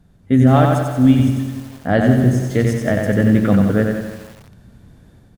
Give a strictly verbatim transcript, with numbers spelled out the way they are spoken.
His heart squeezed, as if his chest had suddenly compressed.